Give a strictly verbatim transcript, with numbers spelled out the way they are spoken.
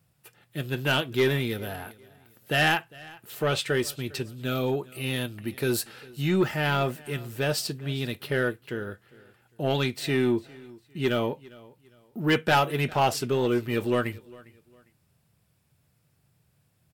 and then not get any of that. That frustrates me to no end, because you have invested me in a character only to, you know, rip out any possibility of me of learning